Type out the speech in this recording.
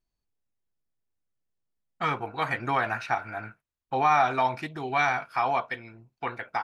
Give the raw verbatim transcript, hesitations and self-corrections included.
เออผมก็เห็นด้วยนะฉากนั้นเพราะว่าลองคิดดูว่าเขาอ่ะเป็นคนจากต่า